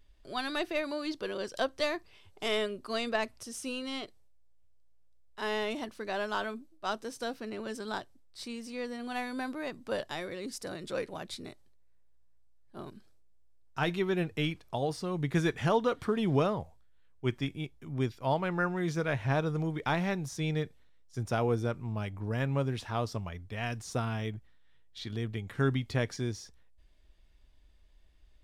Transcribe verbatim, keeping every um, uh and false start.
one of my favorite movies, but it was up there. And going back to seeing it, I had forgot a lot of, about the stuff, and it was a lot cheesier than when I remember it, but I really still enjoyed watching it. Um, I give it an eight also because it held up pretty well with the with all my memories that I had of the movie. I hadn't seen it since I was at my grandmother's house on my dad's side. She lived in Kirby, Texas.